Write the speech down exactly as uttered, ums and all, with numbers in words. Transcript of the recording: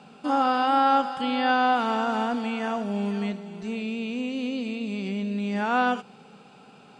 قيام يوم الدين يا